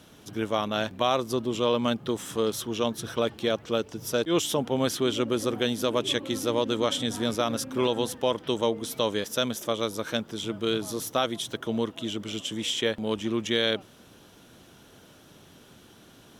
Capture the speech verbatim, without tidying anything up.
Zgrywane, bardzo dużo elementów służących lekkiej atletyce. Już są pomysły, żeby zorganizować jakieś zawody właśnie związane z królową sportu w Augustowie. Chcemy stwarzać zachęty, żeby zostawić te komórki, żeby rzeczywiście młodzi ludzie